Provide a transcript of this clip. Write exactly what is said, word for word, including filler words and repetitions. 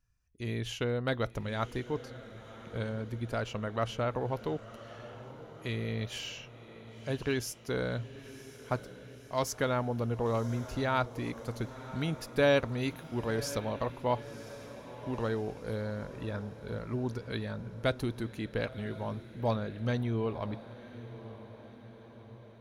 és megvettem a játékot, digitálisan megvásárolható, és egyrészt hát azt kell elmondani róla, mint játék, tehát hogy mint termék kurva össze van rakva, kurva jó ilyen load, ilyen betöltőképernyő van, van egy manual, amit